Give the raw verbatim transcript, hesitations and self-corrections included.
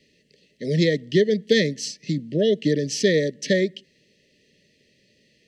And when he had given thanks, he broke it and said, "Take